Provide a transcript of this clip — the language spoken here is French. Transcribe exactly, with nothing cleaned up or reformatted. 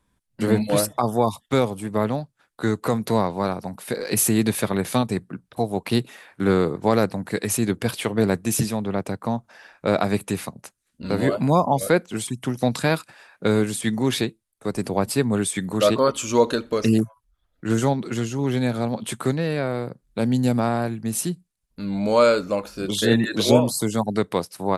Je vais plus Ouais. avoir peur du ballon que comme toi, voilà. Donc, fa- essayer de faire les feintes et p- provoquer le, voilà. Donc, essayer de perturber la décision de l'attaquant euh, avec tes feintes. T'as vu? Ouais. Moi, en Ouais. fait, je suis tout le contraire. Euh, je suis gaucher. Toi, t'es droitier. Moi, je suis gaucher. D'accord, tu joues à quel poste? Et je joue, je joue généralement. Tu connais euh, la Yamal, Messi? Moi, donc c'est J'aime, ailier j'aime droit. ce genre de poste.